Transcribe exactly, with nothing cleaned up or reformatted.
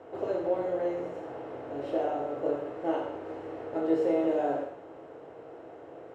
Cliff, born and raised. Uh, shout out to Cliff. Not, I'm just saying, uh,